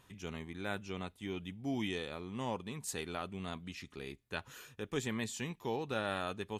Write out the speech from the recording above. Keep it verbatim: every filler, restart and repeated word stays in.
nel villaggio natio di Buie al nord in sella ad una bicicletta. E poi si è messo in coda a depositare